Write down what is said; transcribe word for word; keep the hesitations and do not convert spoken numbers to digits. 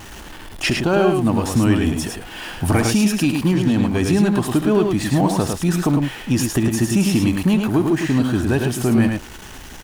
Читаю в новостной ленте. В российские книжные магазины поступило письмо со списком из тридцати семи книг, выпущенных издательствами